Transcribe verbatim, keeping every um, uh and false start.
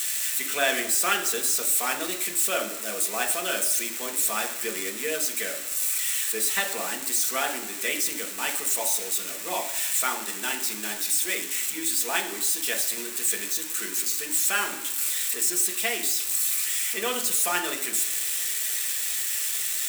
declaring scientists have finally confirmed that there was life on Earth three point five billion years ago. This headline, describing the dating of microfossils in a rock found in nineteen ninety-three, uses language suggesting that definitive proof has been found. Is this the case? In order to finally confirm